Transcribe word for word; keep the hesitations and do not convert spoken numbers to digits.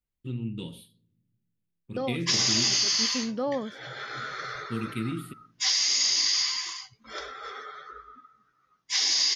son un dos. ¿Por qué? Dos. Porque dice, Porque dicen dos. porque dice